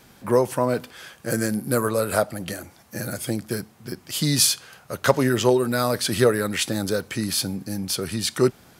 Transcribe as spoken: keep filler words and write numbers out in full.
grow from it, and then never let it happen again. And I think that, that he's a couple years older now, like so he already understands that piece, and, and so he's good.